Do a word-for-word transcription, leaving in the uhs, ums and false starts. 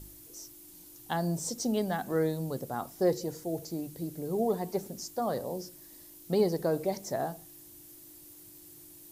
And sitting in that room with about thirty or forty people who all had different styles, me as a go-getter,